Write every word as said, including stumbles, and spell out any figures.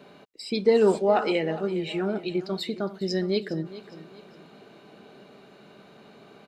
Fidèle au roi et à la religion, il est ensuite emprisonné comme